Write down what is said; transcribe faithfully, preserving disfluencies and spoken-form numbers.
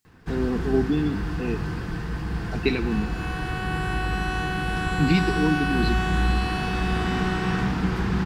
अ, hobby है अकेला बोलना। With old music.